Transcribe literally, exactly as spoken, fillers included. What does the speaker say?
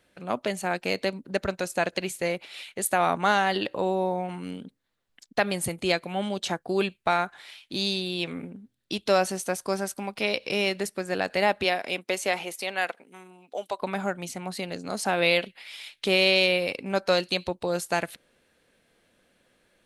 ¿no? Pensaba que de, de pronto estar triste estaba mal o mm, también sentía como mucha culpa y, mm, y todas estas cosas como que eh, después de la terapia empecé a gestionar mm, un poco mejor mis emociones, ¿no? Saber que no todo el tiempo puedo estar